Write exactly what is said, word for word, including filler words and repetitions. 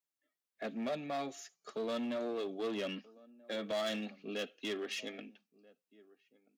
At Monmouth, Colonel William Irvine led the regiment.